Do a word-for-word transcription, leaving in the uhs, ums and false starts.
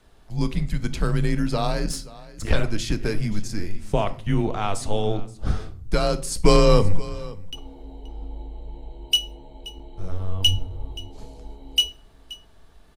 looking through the Terminator's eyes. It's yeah. kind of the shit that he would see. Fuck you, asshole. That's sperm. Um.